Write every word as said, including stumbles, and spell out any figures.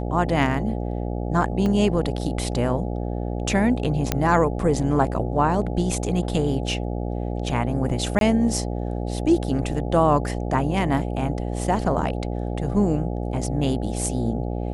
Auden, not being able to keep still, turned in his narrow prison like a wild beast in a cage, chatting with his friends, speaking to the dogs Diana and Satellite, to whom, as may be seen,